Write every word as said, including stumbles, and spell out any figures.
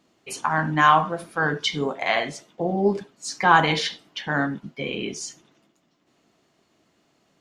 Days are now referred to as Old Scottish Term Days.